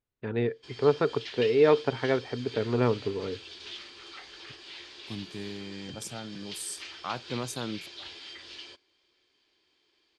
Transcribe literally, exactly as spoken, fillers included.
يعني أنت مثلًا كنت إيه أكتر حاجة بتحب تعملها وأنت صغير؟ كنت مثلا بص قعدت مثلا